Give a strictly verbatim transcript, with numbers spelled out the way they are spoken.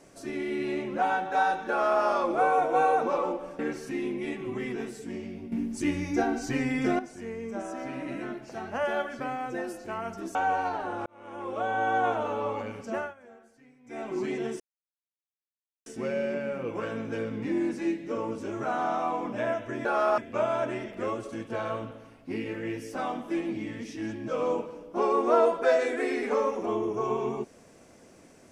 Sing, da, da, da, whoa, whoa, whoa. We're singing with a swing. Sing, sing, sing, sing, sing. Everybody starts to sing. Whoa, singing with a swing. Well, when the music goes around, everybody goes to town. Here is something you should know. Ho, ho, baby, ho, ho, ho.